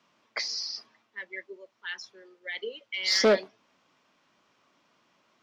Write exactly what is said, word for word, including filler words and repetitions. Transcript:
Have your Google Classroom ready, and sure.